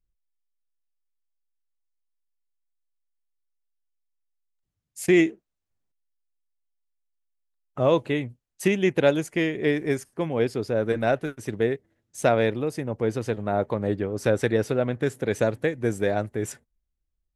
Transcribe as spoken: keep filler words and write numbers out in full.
Sí, ah, ok. Sí, literal es que e- es, como eso, o sea, de nada te sirve saberlo si no puedes hacer nada con ello. O sea, sería solamente estresarte desde antes.